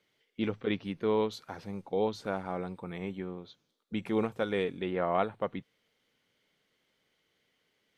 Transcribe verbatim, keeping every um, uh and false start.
Y los periquitos hacen cosas, hablan con ellos. Vi que uno hasta le, le llevaba las papitas.